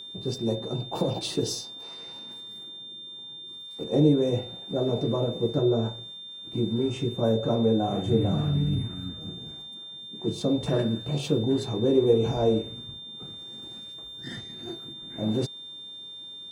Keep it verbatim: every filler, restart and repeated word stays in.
just like unconscious. But anyway, may Allah Tabarak wa Ta'ala give me shifa kamila ajila. Because sometimes the pressure goes very, very high. And just